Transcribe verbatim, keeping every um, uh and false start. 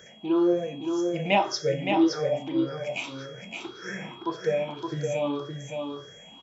You know, you know, it melts when melts when I put it okay. Post there, post there, freezer, freezer.